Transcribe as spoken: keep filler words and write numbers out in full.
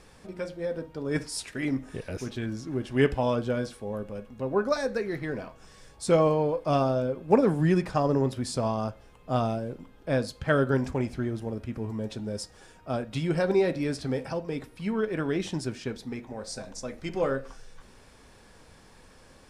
because we had to delay the stream, yes. which is which we apologize for, but but we're glad that you're here now. So uh, one of the really common ones we saw, uh, as Peregrine twenty-three was one of the people who mentioned this. Uh, do you have any ideas to make, help make fewer iterations of ships make more sense? Like people are.